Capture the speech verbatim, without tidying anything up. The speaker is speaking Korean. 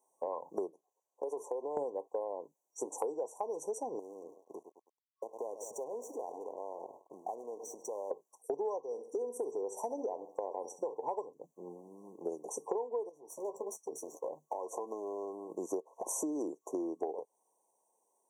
어, 네. 그래서 저는 약간 지금 저희가 사는 세상이 약간 진짜 현실이 아니라 음. 아니면 진짜 고도화된 게임 속에 저희가 사는 게 아닐까라는 생각을 하거든요. 음, 네. 혹시 그런 거에 대해서 생각해보실 수 있으실까요? 아, 저는 이제 혹시 그 뭐